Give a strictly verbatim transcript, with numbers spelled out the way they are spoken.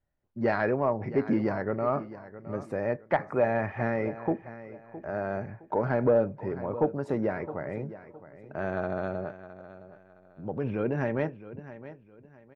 dài đúng không? Thì cái chiều dài của nó mình sẽ cắt ra hai khúc à, của hai bên, thì mỗi khúc nó sẽ dài khoảng à, một mét rưỡi đến hai mét.